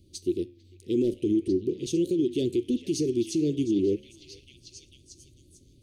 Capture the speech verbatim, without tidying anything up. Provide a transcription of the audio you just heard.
È morto YouTube e sono caduti anche tutti i servizi di Google.